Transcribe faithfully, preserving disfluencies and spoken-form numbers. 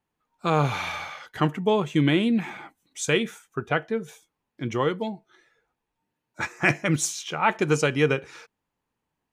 Uh, comfortable, humane, safe, protective, enjoyable. I'm shocked at this idea that